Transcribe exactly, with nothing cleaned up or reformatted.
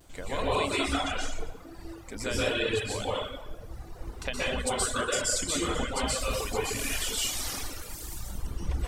Okay, well, because that, that is what? ten points, or that's two hundred points of poison damage.